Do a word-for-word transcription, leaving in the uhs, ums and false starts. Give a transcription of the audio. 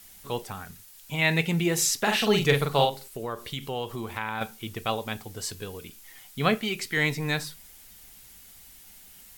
difficult time. And it can be especially difficult for people who have a developmental disability. You might be experiencing this